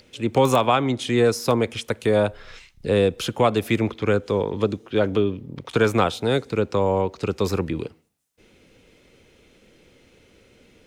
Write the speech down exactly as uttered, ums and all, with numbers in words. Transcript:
Czyli poza wami, czy jest, są jakieś takie y, przykłady firm, które to według jakby, które znasz, nie? Które to, które to zrobiły?